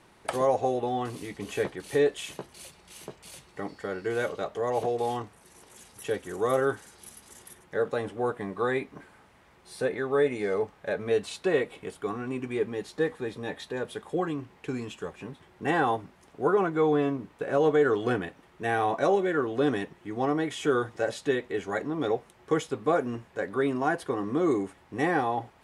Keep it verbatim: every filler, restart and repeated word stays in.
Throttle hold on, you can check your pitch. Don't try to do that without throttle hold on. Check your rudder. Everything's working great. Set your radio at mid-stick. It's going to need to be at mid-stick for these next steps according to the instructions. Now, we're going to go in the elevator limit. Now, elevator limit, you want to make sure that stick is right in the middle. Push the button, that green light's going to move. Now,